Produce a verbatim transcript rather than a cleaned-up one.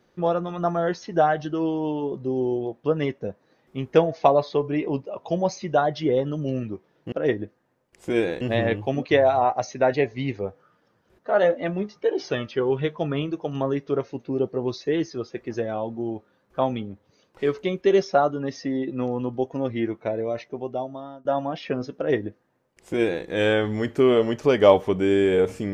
mora na maior cidade do, do planeta. Então fala sobre o, como a cidade é no mundo, pra ele. Sim. É, uhum. Como que a, a cidade é viva. Cara, é, é muito interessante. Eu recomendo como uma leitura futura pra você, se você quiser algo calminho. Eu fiquei interessado nesse, no, no Boku no Hero, cara. Eu acho que eu vou dar uma, dar uma chance pra ele. Sim, é muito, é muito legal poder, assim,